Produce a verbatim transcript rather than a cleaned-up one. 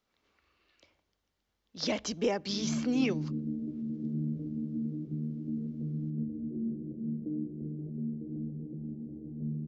Я тебе объяснил.